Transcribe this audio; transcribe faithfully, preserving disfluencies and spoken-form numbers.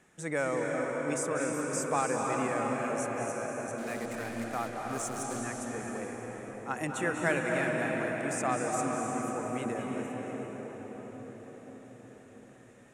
Years ago, we sort of spotted video as, as, a, as a mega trend. We thought this is the next big wave. Uh, and to your credit again, Ben, like you saw this even before we did.